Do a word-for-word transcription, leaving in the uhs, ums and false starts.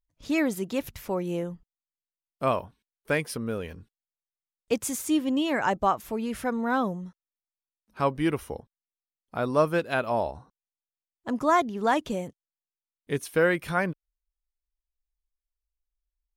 Here's a gift for you. Oh, thanks a million. It's a souvenir I bought for you from Rome. How beautiful. I love it at all. I'm glad you like it. It's very kind.